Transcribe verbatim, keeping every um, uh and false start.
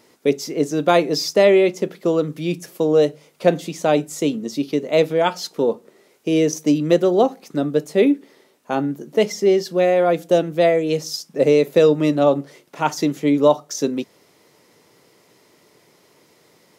which is about as stereotypical and beautiful a countryside scene as you could ever ask for. Here's the Middle Loch, number two, and this is where I've done various uh, filming on passing through lochs and me